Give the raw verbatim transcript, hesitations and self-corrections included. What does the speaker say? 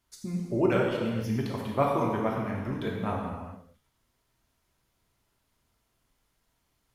Oder ich nehme Sie mit auf die Wache und wir machen eine Blutentnahme.